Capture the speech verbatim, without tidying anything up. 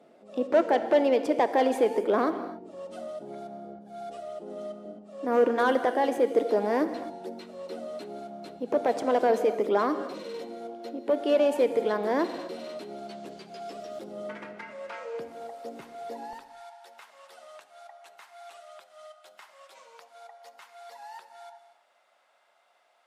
இப்போ கட் பண்ணி வச்சு தக்காளி சேர்த்துக்கலாம். நான் ஒரு நாலு தக்காளி சேர்த்துருக்கேங்க. இப்போ பச்சை மிளகாவை சேர்த்துக்கலாம். இப்போ கீரையை சேர்த்துக்கலாங்க.